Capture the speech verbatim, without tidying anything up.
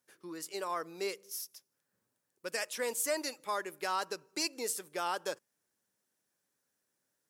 who is in our midst. But that transcendent part of God, the bigness of God, the